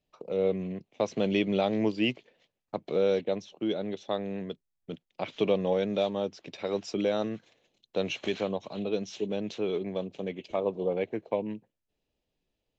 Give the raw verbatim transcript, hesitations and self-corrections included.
ähm, fast mein Leben lang Musik. Habe äh, ganz früh angefangen mit, mit acht oder neun damals Gitarre zu lernen. Dann später noch andere Instrumente, irgendwann von der Gitarre sogar weggekommen.